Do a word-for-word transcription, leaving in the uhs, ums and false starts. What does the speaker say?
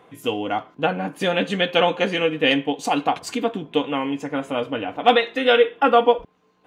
Mezz'ora. Dannazione, ci metterò un casino di tempo. Salta, schiva tutto. No, mi sa che la strada è sbagliata. Vabbè, signori, a dopo.